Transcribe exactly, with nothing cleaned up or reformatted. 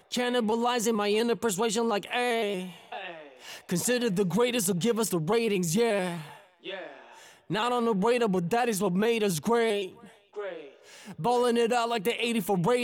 Cannibalizing my inner persuasion like, ayy, considered the greatest will give us the ratings, yeah. Yeah. Not on the radar, but that is what made us great. Great. Balling it out like the eighty for ratings.